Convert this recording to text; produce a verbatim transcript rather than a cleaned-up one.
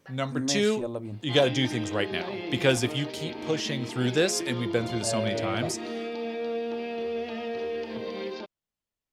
Number two, you got to do things right now. Because if you keep pushing through this, and we've been through this so many times,